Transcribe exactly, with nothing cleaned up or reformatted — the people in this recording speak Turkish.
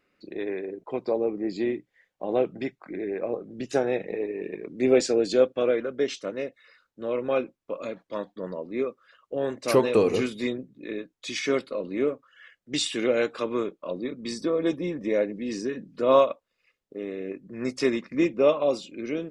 e, kod alabileceği ala, bir, e, bir tane e, Levi's alacağı parayla beş tane normal pantolon alıyor. on tane ucuz din e, tişört alıyor. Bir sürü ayakkabı alıyor. Bizde öyle değildi yani. Bizde daha e, nitelikli, daha az ürün